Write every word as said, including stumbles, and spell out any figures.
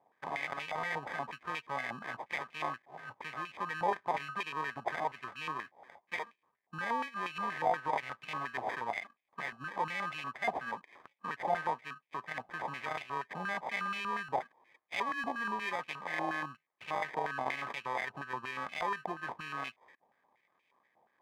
uh, Alliance on Patricia and, and Sketchy, because for the most part, he did a really good job with this movie. But no review blogs out there playing with this shit out. Like, no man's even touching it, which sounds like they're, they're kind of pushing his ass very too much on the movie, but I wouldn't give the movie like an old, casual minus like a lot of people are doing. I would give this movie